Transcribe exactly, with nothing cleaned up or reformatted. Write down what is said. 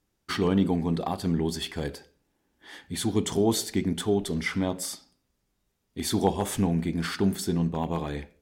Beschleunigung und Atemlosigkeit. Ich suche Trost gegen Tod und Schmerz. Ich suche Hoffnung gegen Stumpfsinn und Barbarei.